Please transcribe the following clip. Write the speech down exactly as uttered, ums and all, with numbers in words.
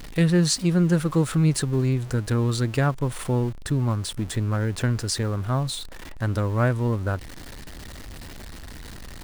It is even difficult for me to believe that there was a gap of full two months between my return to Salem House and the arrival of that